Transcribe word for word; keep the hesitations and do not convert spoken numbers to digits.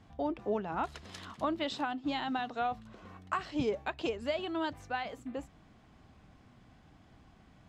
und Olaf. Und wir schauen hier einmal drauf. Ach hier, okay, Serie Nummer zwei ist ein bisschen